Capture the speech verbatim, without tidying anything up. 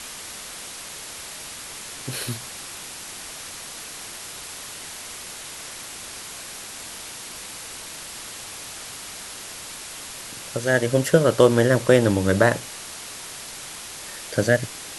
Thật ra thì hôm trước là tôi mới làm quen được một người bạn. Thật ra thì